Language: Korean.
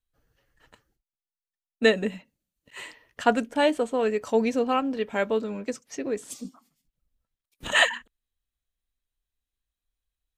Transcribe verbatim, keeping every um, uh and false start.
네네. 가득 차 있어서 이제 거기서 사람들이 발버둥을 계속 치고 있어요.